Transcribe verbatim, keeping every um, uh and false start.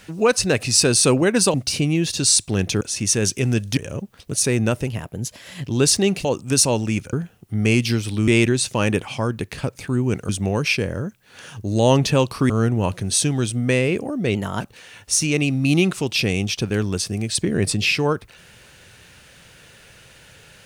What's next? He says, so where does all continues to splinter? He says, in the duo, let's say nothing happens. Listening, this all lever. Majors, litigators find it hard to cut through and earn more share. Long tail creators, while consumers may or may not see any meaningful change to their listening experience. In short,